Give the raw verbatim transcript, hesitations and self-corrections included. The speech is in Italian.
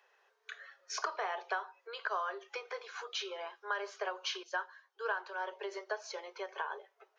Scoperta, Nicole tenta di fuggire, ma resterà uccisa durante una rappresentazione teatrale.